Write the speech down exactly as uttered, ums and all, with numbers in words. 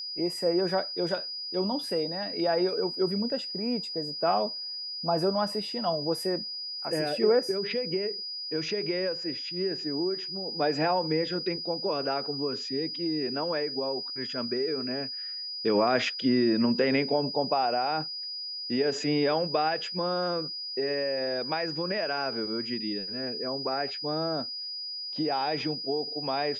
Esse aí eu já, eu já, eu não sei, né? E aí eu, eu, eu vi muitas críticas e tal, mas eu não assisti não. Você assistiu é, esse? Eu, eu cheguei, eu cheguei a assistir esse último, mas realmente eu tenho que concordar com você que não é igual o Christian Bale, né? Eu acho que não tem nem como comparar. E assim, é um Batman é, mais vulnerável, eu diria, né? É um Batman que age um pouco mais